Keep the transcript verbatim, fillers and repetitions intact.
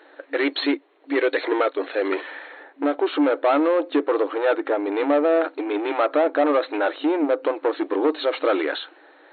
ρήψη πυροτεχνημάτων, Θέμη. Να ακούσουμε πάνω και πρωτοχρονιάτικα μηνύματα, μηνύματα κάνοντας την αρχή με τον Πρωθυπουργό της Αυστραλίας.